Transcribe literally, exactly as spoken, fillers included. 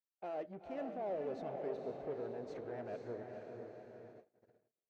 Uh, you can follow us on Facebook, Twitter, and Instagram at Very